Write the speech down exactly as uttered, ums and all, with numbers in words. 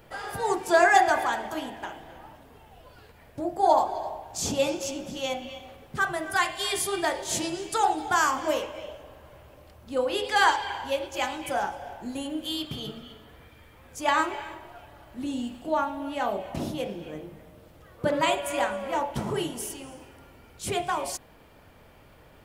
负责任的反对党。不过前几天他们在义顺的群众大会，有一个演讲者林依萍讲李光耀骗人，本来讲要退休，却到